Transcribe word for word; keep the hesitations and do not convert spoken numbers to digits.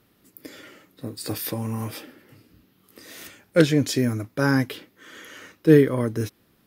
That stuff falling off. As you can see on the back, they are the